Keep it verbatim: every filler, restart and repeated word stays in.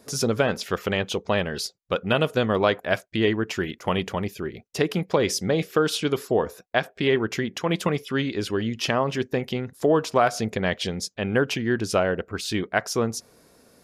and events for financial planners, but none of them are like F P A Retreat twenty twenty-three. Taking place May first through the fourth, F P A Retreat twenty twenty-three is where you challenge your thinking, forge lasting connections, and nurture your desire to pursue excellence